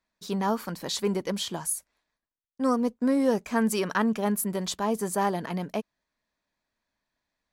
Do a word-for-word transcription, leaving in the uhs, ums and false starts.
hinauf und verschwindet im Schloss. Nur mit Mühe kann sie im angrenzenden Speisesaal an einem Eck